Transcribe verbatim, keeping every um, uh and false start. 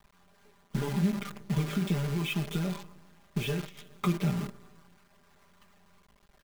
Le groupe recrute un nouveau chanteur, Jess Cottam.